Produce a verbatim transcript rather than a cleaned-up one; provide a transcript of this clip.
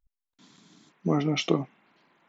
Можно что?